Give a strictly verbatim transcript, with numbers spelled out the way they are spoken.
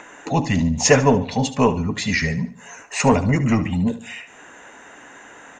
protéines servant au transport de l'oxygène sont la myoglobine